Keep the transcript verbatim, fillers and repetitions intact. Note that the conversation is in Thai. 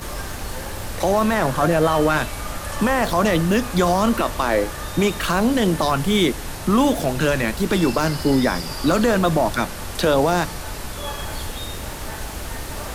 เพราะว่าแม่ของเขาเนี่ยเล่าว่าแม่เขาเนี่ยนึกย้อนกลับไปมีครั้งหนึ่งตอนที่ลูกของเธอเนี่ยที่ไปอยู่บ้านครูใหญ่แล้วเดินมาบอกกับเธอว่า